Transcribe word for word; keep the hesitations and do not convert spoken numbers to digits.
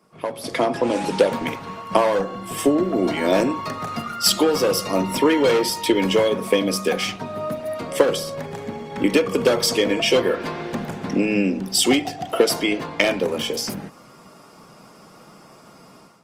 helps to complement the duck meat. Our Fu Wu Yuan schools us on three ways to enjoy the famous dish. First, you dip the duck skin in sugar. Mmm, sweet, crispy, and delicious.